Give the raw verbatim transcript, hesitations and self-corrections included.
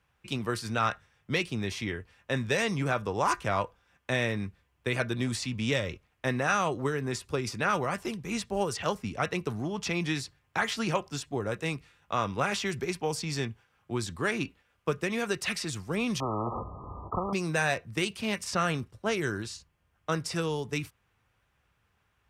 making versus not making this year. And then you have the lockout, and they had the new C B A. And now we're in this place now where I think baseball is healthy. I think the rule changes actually help the sport. I think um, last year's baseball season was great, but then you have the Texas Rangers claiming that they can't sign players until they